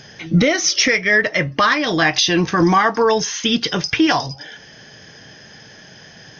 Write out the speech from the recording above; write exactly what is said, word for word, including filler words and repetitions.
This triggered a by-election for Marlborough's seat of Peel.